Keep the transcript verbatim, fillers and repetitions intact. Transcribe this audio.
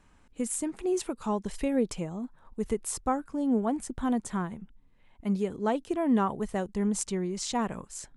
His symphonies recall the fairy tale with its sparkling once upon a time, and yet like it are not without their mysterious shadows.